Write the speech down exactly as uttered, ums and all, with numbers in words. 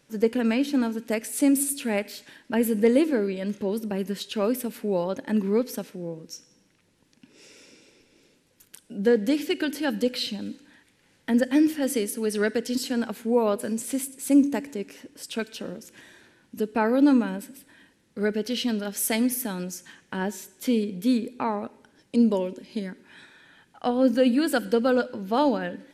The declamation of the text seems stretched by the delivery imposed by the choice of words and groups of words. The difficulty of diction and the emphasis with repetition of words and syntactic structures, the paronomous repetition of same sounds as T, D, R in bold here, or the use of double vowel